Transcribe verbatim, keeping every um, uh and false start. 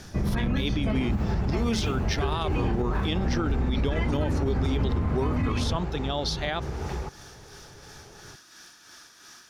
And maybe we lose our job or we're injured and we don't know if we'll be able to work or something else happens.